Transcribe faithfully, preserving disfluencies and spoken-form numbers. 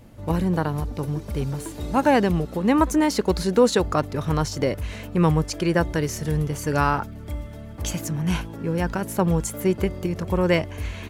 終わるんだろうなと思っています。我が家でもこう年末年始今年どうしようかっていう話で今持ちきりだったりするんですが、季節もねようやく暑さも落ち着いてっていうところで